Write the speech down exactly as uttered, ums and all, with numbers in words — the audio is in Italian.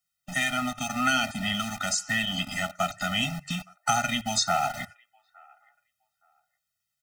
erano tornati nei loro castelli e appartamenti a riposare.